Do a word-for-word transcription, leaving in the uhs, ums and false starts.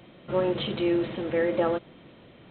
I'm going to do some very delicate